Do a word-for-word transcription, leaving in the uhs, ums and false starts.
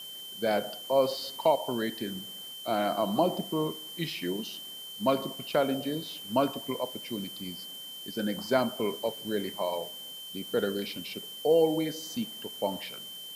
that us cooperating uh, on multiple issues, multiple challenges, multiple opportunities is an example of really how the Federation should always seek to function.